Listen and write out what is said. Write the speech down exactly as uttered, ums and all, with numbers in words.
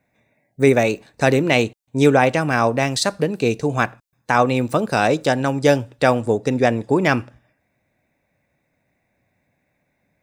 Vì vậy, thời điểm này, nhiều loại rau màu đang sắp đến kỳ thu hoạch, tạo niềm phấn khởi cho nông dân trong vụ kinh doanh cuối năm.